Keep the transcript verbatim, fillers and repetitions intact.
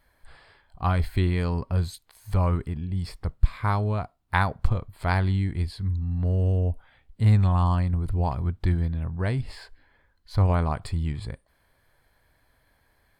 I feel as though at least the power output value is more in line with what I would do in a race, so I like to use it.